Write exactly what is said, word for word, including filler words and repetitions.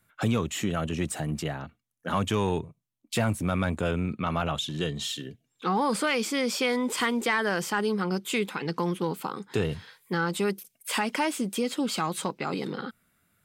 很有趣，然后就去参加，然后就这样子慢慢跟妈妈老师认识。哦，所以是先参加的沙丁庞克剧团的工作坊，对，那就才开始接触小丑表演吗？